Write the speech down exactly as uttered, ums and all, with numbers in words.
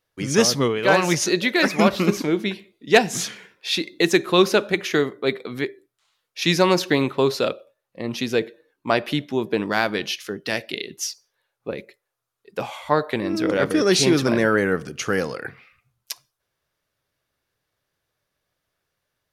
We this movie. Guys, the one we... Did you guys watch this movie? Yes. She. It's a close-up picture of, like, vi- she's on the screen close-up, and she's like, my people have been ravaged for decades. Like, the Harkonnens or whatever. I feel like she was the my... narrator of the trailer.